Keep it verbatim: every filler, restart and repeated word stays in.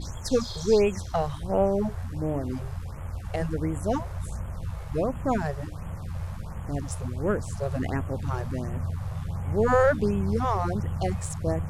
took Riggs a whole morning, and the results, though private, that is the worst of an apple pie bed, were beyond expectation.